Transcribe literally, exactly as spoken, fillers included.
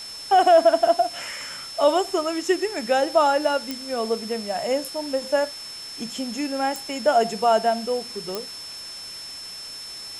Ama sana bir şey diyeyim mi? Galiba hala bilmiyor olabilirim ya. En son mesela ikinci üniversiteyi de Acıbadem'de okudu.